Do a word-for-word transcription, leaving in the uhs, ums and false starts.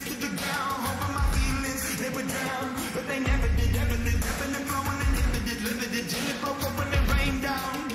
But they never did, ever did, ever did, flowing and limited, limited, till it broke up when it rained down.